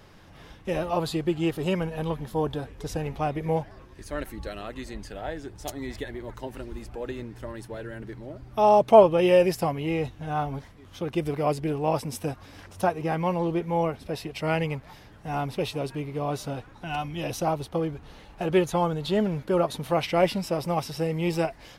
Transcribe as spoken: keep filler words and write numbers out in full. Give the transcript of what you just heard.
Yeah, obviously a big year for him, and, and looking forward to, to seeing him play a bit more. He's throwing a few don't argues in today. Is it something he's getting a bit more confident with his body and throwing his weight around a bit more? Oh, probably, yeah, this time of year. Um, we sort of give the guys a bit of licence to, to take the game on a little bit more, especially at training, and um, especially those bigger guys. So, um, yeah, Sava's probably had a bit of time in the gym and built up some frustration, so it's nice to see him use that